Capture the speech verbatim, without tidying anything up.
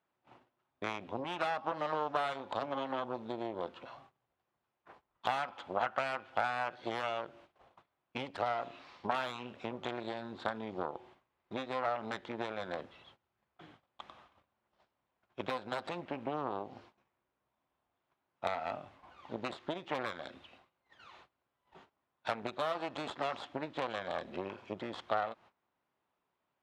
এই ভূমির আপন বায়ু খন্ডনা বুদ্ধি বচন earth, water, fire, air, ether, mind, intelligence and ego. These are all material energies. It has nothing to do uh, with the spiritual energy. And because it is not spiritual energy, it is called